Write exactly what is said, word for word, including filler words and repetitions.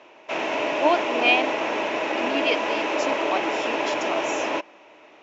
Both men immediately took on huge tasks.